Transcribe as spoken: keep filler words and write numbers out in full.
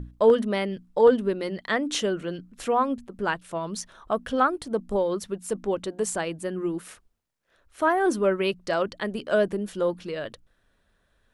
Old men, old women, and children thronged the platforms or clung to the poles which supported the sides and roof. Fires were raked out and the earthen floor cleared.